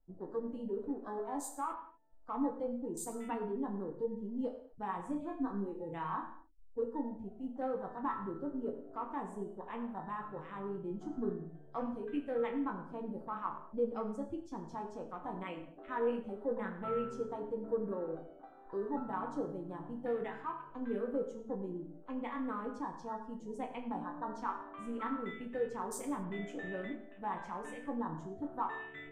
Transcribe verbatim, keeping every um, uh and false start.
của công ty đối thủ o ét Corp. Có một tên quỷ xanh bay đến làm nổ tung thí nghiệm và giết hết mọi người ở đó. Cuối cùng thì Peter và các bạn đều tốt nghiệp, có cả dì của anh và ba của Harry đến chúc mừng. Ông thấy Peter lãnh bằng khen về khoa học nên ông rất thích chàng trai trẻ có tài này. Harry thấy cô nàng Mary chia tay tên côn đồ. Tối hôm đó trở về nhà, Peter đã khóc. Anh nhớ về chú của mình. Anh đã nói trả treo khi chú dạy anh bài học quan trọng. Dì an ủi Peter cháu sẽ làm nên chuyện lớn và cháu sẽ không làm chú thất vọng.